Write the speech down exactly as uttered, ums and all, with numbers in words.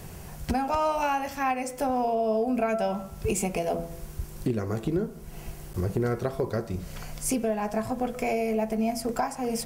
Vengo a dejar esto un rato y se quedó. ¿Y la máquina? La máquina la trajo Katy. Sí, pero la trajo porque la tenía en su casa y es